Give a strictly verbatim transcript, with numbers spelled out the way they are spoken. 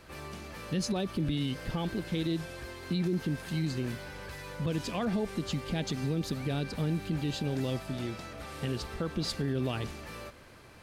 This life can be complicated, even confusing, but it's our hope that you catch a glimpse of God's unconditional love for you and His purpose for your life.